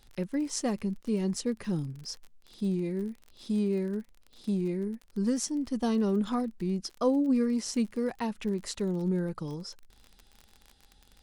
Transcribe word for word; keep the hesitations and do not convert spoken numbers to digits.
Every second the answer comes. Hear, hear, hear. Listen to thine own heartbeats, O weary seeker after external miracles.